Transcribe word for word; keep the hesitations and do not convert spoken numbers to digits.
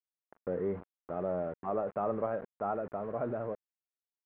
فايه، تعالى تعالى تعالى نروح، تعالى تعالى نروح القهوة.